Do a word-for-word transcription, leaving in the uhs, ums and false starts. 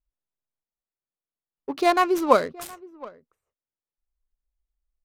O que é Navisworks?